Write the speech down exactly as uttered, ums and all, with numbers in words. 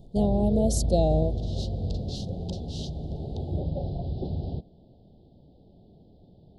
Now I must go.